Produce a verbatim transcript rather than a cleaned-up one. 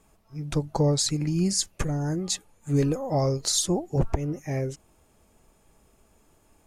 The Gosselies branch will also open as